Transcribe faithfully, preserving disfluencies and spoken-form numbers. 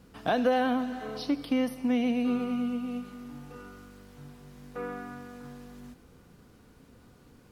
And then she kissed me.